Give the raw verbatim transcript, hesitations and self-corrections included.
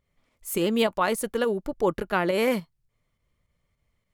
சேமியா பாயாசத்துல உப்பு போட்டிருக்காளே.